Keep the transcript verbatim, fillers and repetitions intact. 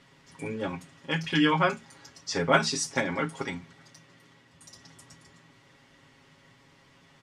운영에 필요한 제반 시스템을 코딩.